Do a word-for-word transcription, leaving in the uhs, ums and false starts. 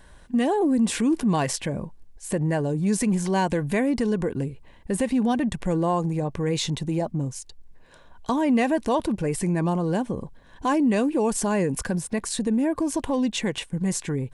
"No, in truth, maestro," said Nello, using his lather very deliberately, as if he wanted to prolong the operation to the utmost. "I never thought of placing them on a level. I know your science comes next to the miracles of Holy Church for mystery,